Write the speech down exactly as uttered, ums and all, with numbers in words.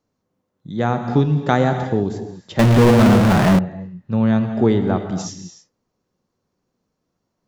Ya Kun Kaya Toast, Cendol Melaka and Nonya Kueh Lapis.